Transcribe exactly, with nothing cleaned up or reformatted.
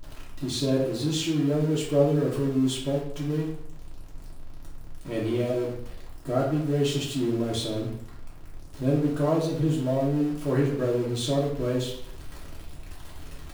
He said, "Is this your youngest brother of whom you spoke to me?" And he added, "God be gracious to you, my son." Then, because of his longing for his brother, he sought a place